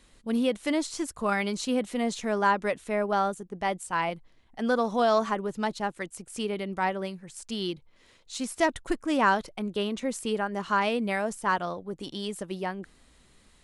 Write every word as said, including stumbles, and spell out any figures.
When he had finished his corn and she had finished her elaborate farewells at the bedside, and little Hoyle had with much effort succeeded in bridling her steed, she stepped quickly out and gained her seat on the high, narrow saddle with the ease of a young